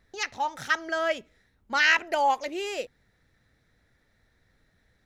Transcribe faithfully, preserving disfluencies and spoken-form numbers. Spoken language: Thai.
เนี่ยทองคำเลยมาเป็นดอกเลยพี่